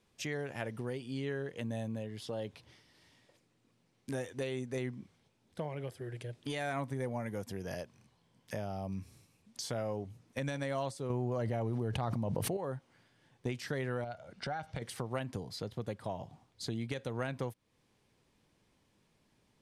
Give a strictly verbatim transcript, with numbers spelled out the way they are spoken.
year, had a great year, and then there's like they they, they don't want to go through it again. Yeah, I don't think they want to go through that. Um, so and then they also, like I, we were talking about before, they trade uh, draft picks for rentals. That's what they call. So you get the rental